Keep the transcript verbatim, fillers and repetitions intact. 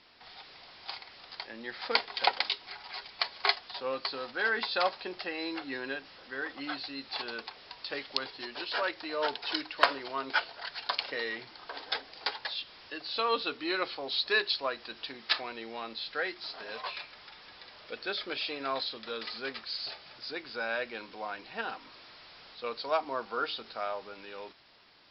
and your foot pedal. So it's a very self-contained unit, very easy to take with you, just like the old two twenty-one K. It sews a beautiful stitch like the two twenty-one straight stitch, but this machine also does zig zigzag and blind hem. So it's a lot more versatile than the old